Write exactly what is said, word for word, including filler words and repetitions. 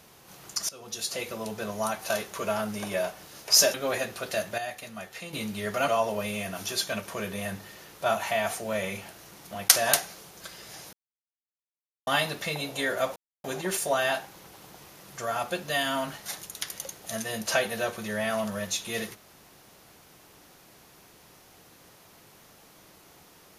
So we'll just take a little bit of Loctite, put on the uh, set. I'll go ahead and put that back in my pinion gear, but I'm not all the way in. I'm just going to put it in about halfway, like that. Line the pinion gear up with your flat, drop it down, and then tighten it up with your Allen wrench. Get it